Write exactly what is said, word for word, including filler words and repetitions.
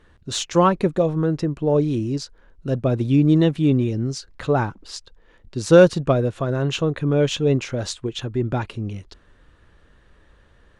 The strike of government employees, led by the Union of Unions, collapsed, deserted by the financial and commercial interests which had been backing it.